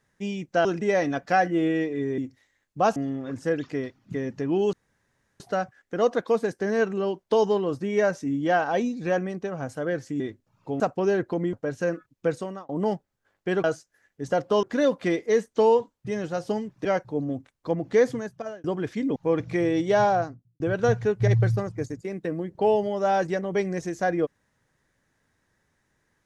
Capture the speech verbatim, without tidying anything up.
y todo el día en la calle, eh, vas con el ser que, que te gusta, pero otra cosa es tenerlo todos los días y ya ahí realmente vas a saber si con- vas a poder convivir perso- persona o no, pero vas a estar todo. Creo que esto, tienes razón, te da como, como que es una espada de doble filo, porque ya de verdad creo que hay personas que se sienten muy cómodas, ya no ven necesario